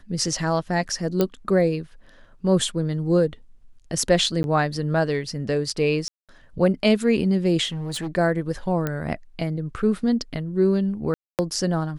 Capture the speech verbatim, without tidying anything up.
Missus Halifax had looked grave. Most women would, especially wives and mothers in those days, when every innovation was regarded with horror and improvement and ruin were held synonymous.